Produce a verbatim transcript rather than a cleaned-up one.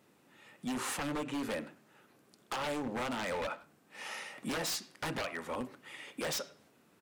You finally gave in. I run Iowa. Yes, I bought your vote. Yes,